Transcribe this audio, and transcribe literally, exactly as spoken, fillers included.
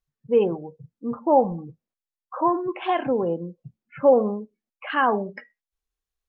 fyw, nghwm, cwm Cerwyn, rhwng, cawg.